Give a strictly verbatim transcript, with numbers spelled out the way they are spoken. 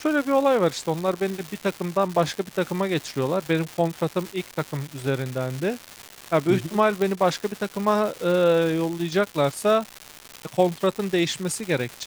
Şöyle bir olay var işte, onlar beni bir takımdan başka bir takıma geçiriyorlar. Benim kontratım ilk takım üzerindendi. Ya büyük ihtimal beni başka bir takıma e, yollayacaklarsa kontratın değişmesi gerekecek.